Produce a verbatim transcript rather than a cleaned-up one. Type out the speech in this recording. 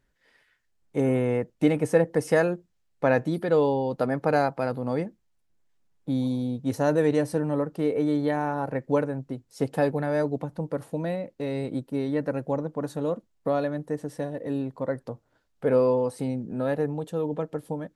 Eh, tiene que ser especial para ti, pero también para, para tu novia. Y quizás debería ser un olor que ella ya recuerde en ti. Si es que alguna vez ocupaste un perfume eh, y que ella te recuerde por ese olor, probablemente ese sea el correcto. Pero si no eres mucho de ocupar perfume,